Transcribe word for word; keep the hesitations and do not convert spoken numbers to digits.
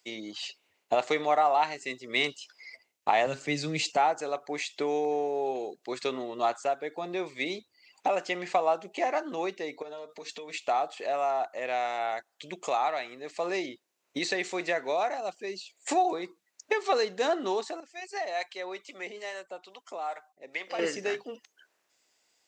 ela foi morar lá recentemente. Aí ela fez um status, ela postou, postou no, no WhatsApp. Aí quando eu vi, ela tinha me falado que era noite. Aí quando ela postou o status, ela era tudo claro ainda. Eu falei, isso aí foi de agora? Ela fez, foi. Eu falei, danou-se. Ela fez, é, aqui é oito e meia e ainda tá tudo claro. É bem parecido Exato. aí com...